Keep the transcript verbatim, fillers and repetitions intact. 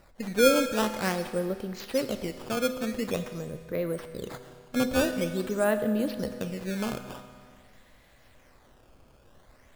His brilliant black eyes were looking straight at the excited country gentleman with grey whiskers, and apparently he derived amusement from his remarks.